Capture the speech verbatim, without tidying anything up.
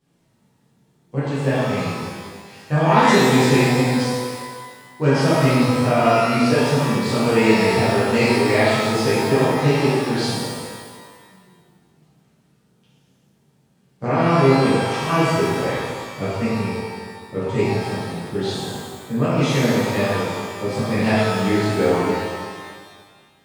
What does that mean? Now, often we say things when something, uh, you said something to somebody and they have a negative reaction, they say, don't take it personally. But I want to look at a positive way of thinking, of taking something personal. And let me share an example of something that happened years ago